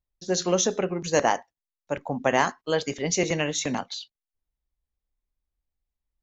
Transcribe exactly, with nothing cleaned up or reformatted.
desglossa per grups d'edat, per comparar les diferències generacionals.